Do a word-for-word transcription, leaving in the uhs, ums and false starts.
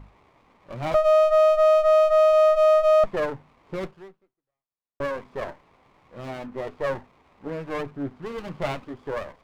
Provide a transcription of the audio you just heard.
and how so characteristics of soil. And uh, so we're going to go through three different types of soil.